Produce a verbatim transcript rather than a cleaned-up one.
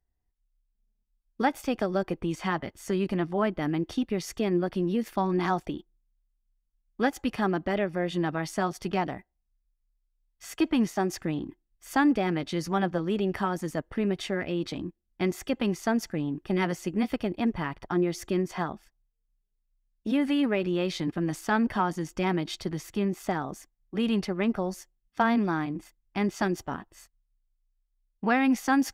Let's take a look at these habits so you can avoid them and keep your skin looking youthful and healthy. Let's become a better version of ourselves together. Skipping sunscreen. Sun damage is one of the leading causes of premature aging, and skipping sunscreen can have a significant impact on your skin's health. U V radiation from the sun causes damage to the skin cells, leading to wrinkles, fine lines, and sunspots. Wearing sunscreen